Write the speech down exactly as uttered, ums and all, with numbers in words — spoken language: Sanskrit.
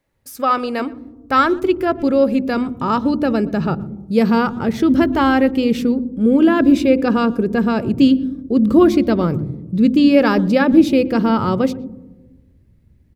स्वामिनं तान्त्रिकपुरोहितम् आहूतवन्तः, यः अशुभतारकेषु मूलाभिषेकः कृतः इति उद्घोषितवान्। द्वितीयराज्याभिषेकः आवश्यकः।